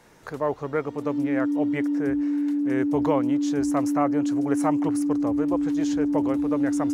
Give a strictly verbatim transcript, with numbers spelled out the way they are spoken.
Rywału Chrobrego, podobnie jak obiekt Pogoni, czy sam stadion, czy w ogóle sam klub sportowy, bo przecież Pogoń, podobnie jak sam